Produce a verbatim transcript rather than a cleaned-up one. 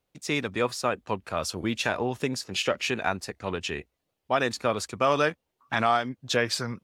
team of the Offsite Podcast, where we chat all things construction and technology. My name is Carlos Caballo. And I'm Jason